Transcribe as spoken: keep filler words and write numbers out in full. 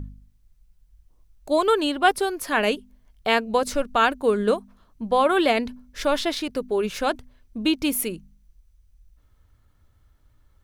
কোনো নির্বাচন ছাড়াই এক বছর পার করল বড়োল্যাণ্ড স্বশাসিত পরিষদ বিটিসি